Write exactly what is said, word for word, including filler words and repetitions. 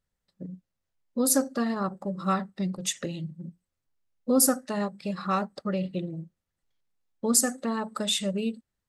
हो सकता है आपको हार्ट में कुछ पेन हो हो सकता है आपके हाथ थोड़े हिले, हो सकता है आपका शरीर